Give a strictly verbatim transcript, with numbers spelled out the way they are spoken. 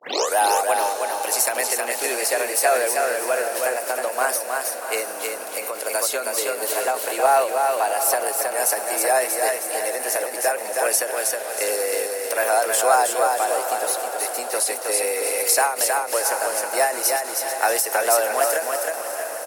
Bueno, bueno, precisamente en un estudio que se ha realizado de algunos de los lugares donde están gastando más, más en, en, en contratación de, de traslados privados para hacer determinadas actividades inherentes al hospital, como puede ser, puede ser eh, trasladar usuarios para distintos, distintos este, exámenes, puede ser también diálisis, a veces traslado de muestras.